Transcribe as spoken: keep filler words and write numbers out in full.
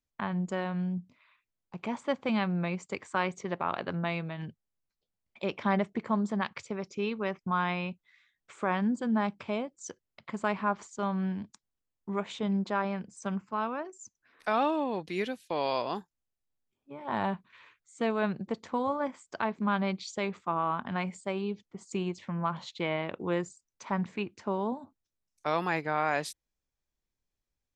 And um, I guess the thing I'm most excited about at the moment, it kind of becomes an activity with my friends and their kids because I have some Russian giant sunflowers. Oh, beautiful. Yeah. So um the tallest I've managed so far, and I saved the seeds from last year, was ten feet tall. Oh my gosh.